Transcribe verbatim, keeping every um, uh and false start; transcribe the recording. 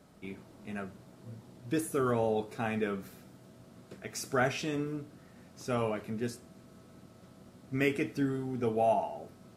in a visceral kind of expression, so I can just make it through the wall.